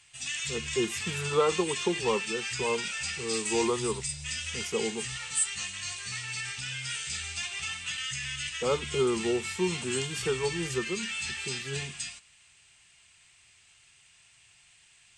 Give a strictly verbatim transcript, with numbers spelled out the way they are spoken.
Evet, eski dizilerde o çok vardı ya. Şu an e, zorlanıyorum. Mesela onu. Ben e, Lost'un birinci sezonu izledim. İkinci